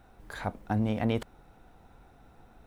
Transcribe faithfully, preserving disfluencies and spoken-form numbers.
ครับอันนี้อันนี้